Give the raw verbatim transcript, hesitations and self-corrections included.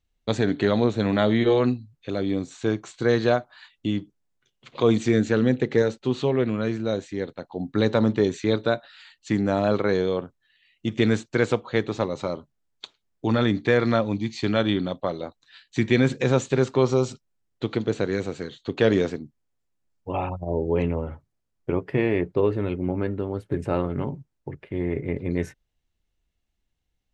No sé, que íbamos en un avión, el avión se estrella y coincidencialmente quedas tú solo en una isla desierta, completamente desierta, sin nada alrededor, y tienes tres objetos al azar, una linterna, un diccionario y una pala. Si tienes esas tres cosas, ¿tú qué empezarías a hacer? ¿Tú qué harías en... Wow, bueno, creo que todos en algún momento hemos pensado, ¿no? Porque en en ese